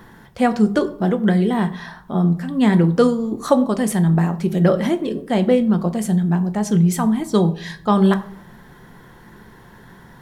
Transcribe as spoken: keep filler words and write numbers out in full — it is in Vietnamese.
theo thứ tự, và lúc đấy là um, các nhà đầu tư không có tài sản đảm bảo thì phải đợi hết những cái bên mà có tài sản đảm bảo người ta xử lý xong hết rồi, còn lại